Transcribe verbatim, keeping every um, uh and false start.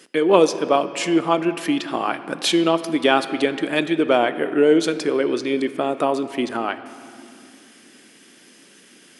It was about two hundred feet high, but soon after the gas began to enter the bag, it rose until it was nearly five thousand feet high.